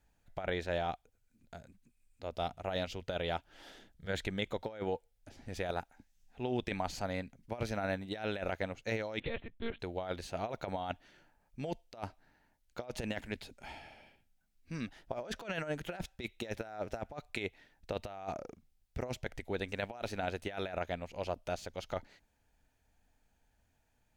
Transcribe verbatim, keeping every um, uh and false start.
Parise ja äh, tota, Ryan Suter ja myöskin Mikko Koivu ja siellä luutimassa, niin varsinainen jälleenrakennus ei oikeasti pysty Wildissa alkamaan, mutta Galchenyuk nyt, hmm, vai olisiko ne noin draft-pikki ja tämä, tämä pakki tota, prospekti kuitenkin ne varsinaiset jälleenrakennusosat tässä, koska